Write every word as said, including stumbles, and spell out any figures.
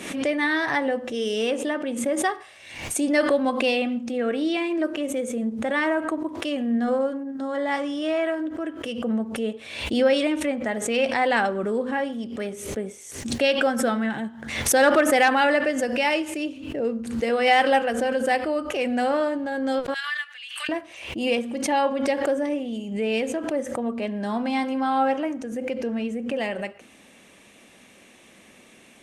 nada a lo que es la princesa, sino como que en teoría en lo que se centraron como que no, no la dieron porque como que iba a ir a enfrentarse a la bruja y pues, pues que con su ama- solo por ser amable pensó que ay sí, te voy a dar la razón, o sea como que no, no, no y he escuchado muchas cosas y de eso pues como que no me he animado a verla, entonces que tú me dices que la verdad